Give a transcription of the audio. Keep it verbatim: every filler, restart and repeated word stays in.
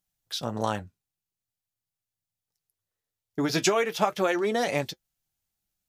online. It was a joy to talk to Irina and to